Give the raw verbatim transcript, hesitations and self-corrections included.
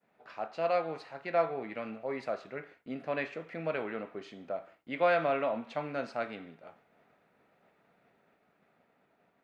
가짜라고 사기라고 이런 허위 사실을 인터넷 쇼핑몰에 올려놓고 있습니다. 이거야말로 엄청난 사기입니다.